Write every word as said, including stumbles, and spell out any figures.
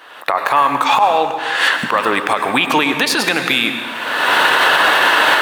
dot com called Brotherly Puck Weekly. This is going to be